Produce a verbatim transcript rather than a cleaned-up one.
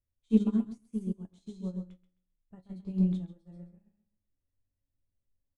She might see what she would, but her danger was over.